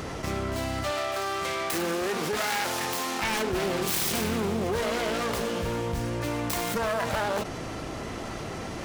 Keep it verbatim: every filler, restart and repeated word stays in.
Good rock, I wish you well for home.